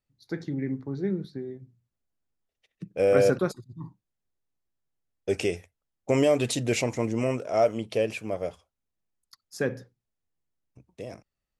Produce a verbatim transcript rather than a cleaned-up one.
C'est toi qui voulais me poser ou c'est... Ouais, Euh, c'est à toi, c'est à toi. ok. Combien de titres de champion du monde a Michael Schumacher? sept. Damn.